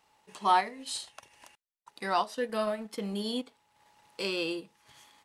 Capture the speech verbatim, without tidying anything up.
pliers. You're also going to need a